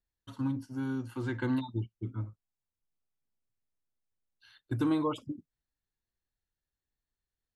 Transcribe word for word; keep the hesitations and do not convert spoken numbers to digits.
gosto muito de, de fazer caminhadas. Por acaso. Eu também gosto.